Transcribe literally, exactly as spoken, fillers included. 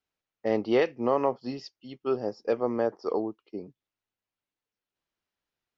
And yet none of these people has ever met the old king.